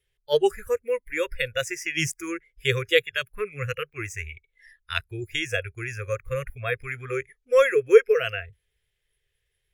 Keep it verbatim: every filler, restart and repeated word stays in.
অৱশেষত মোৰ প্ৰিয় ফেণ্টাছী ছিৰিজটোৰ শেহতীয়া কিতাপখন মোৰ হাতত পৰিছেহি। আকৌ সেই যাদুকৰী জগতখনত সোমাই পৰিবলৈ মই ৰ'বই পৰা নাই।